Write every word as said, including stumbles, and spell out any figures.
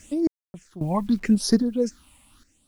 May the floor be considered as